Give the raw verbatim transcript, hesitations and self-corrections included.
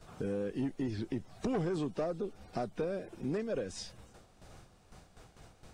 é, e, e, e por resultado até nem merece.